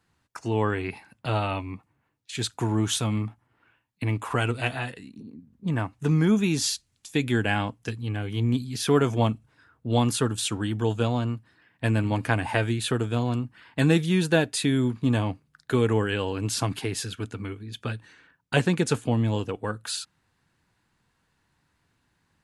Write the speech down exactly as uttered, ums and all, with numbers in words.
glory. Um, it's just gruesome and incredible. I, I, you know, the movies figured out that, you know, you need, you sort of want one sort of cerebral villain and then one kind of heavy sort of villain. And they've used that to, you know, good or ill in some cases with the movies. But I think it's a formula that works.